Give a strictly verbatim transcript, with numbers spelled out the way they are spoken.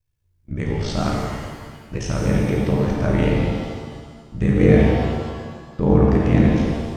de gozar, de saber que todo está bien, de ver todo lo que tienes